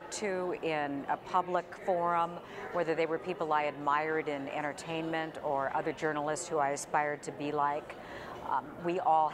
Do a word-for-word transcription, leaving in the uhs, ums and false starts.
to in a public forum, whether they were people I admired in entertainment or other journalists who I aspired to be like. Um, we all